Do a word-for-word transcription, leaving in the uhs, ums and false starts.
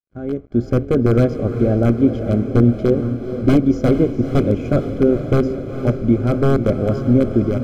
Hired to settle the rest of their luggage and furniture, they decided to take a short tour first of the harbour that was near to their